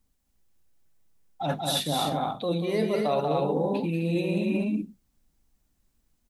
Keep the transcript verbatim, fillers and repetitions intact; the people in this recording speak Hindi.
अच्छा, तो ये बताओ कि